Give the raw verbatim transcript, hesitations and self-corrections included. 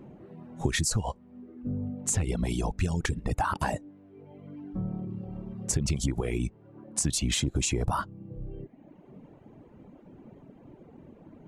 或是错，再也没有标准的答案。曾经以为自己是个学霸，